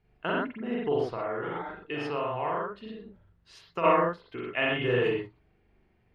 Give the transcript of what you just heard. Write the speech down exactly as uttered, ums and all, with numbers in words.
And maple syrup is a hearty start to any day.